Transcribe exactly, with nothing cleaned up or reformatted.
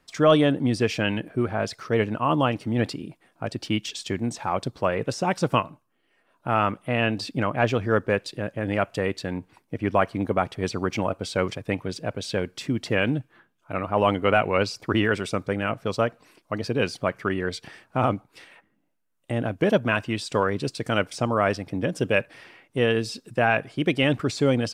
Australian musician who has created an online community uh, to teach students how to play the saxophone. Um, and, you know, as you'll hear a bit in the update, and if you'd like, you can go back to his original episode, which I think was episode two ten. I don't know how long ago that was, three years or something now, it feels like. Well, I guess it is like three years. Um, and a bit of Matthew's story, just to kind of summarize and condense a bit, is that he began pursuing this